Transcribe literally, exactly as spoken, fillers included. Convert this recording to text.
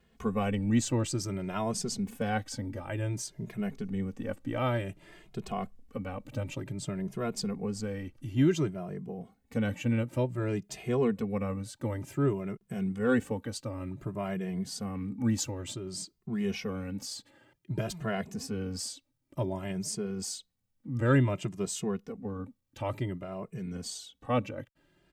providing resources and analysis and facts and guidance, and connected me with the F B I to talk about potentially concerning threats. And it was a hugely valuable connection, and it felt very tailored to what I was going through, and, and very focused on providing some resources, reassurance, best practices, alliances, very much of the sort that we're talking about in this project.